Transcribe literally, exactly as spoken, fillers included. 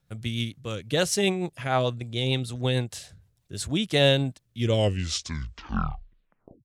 be, but guessing how the games went this weekend, you'd obviously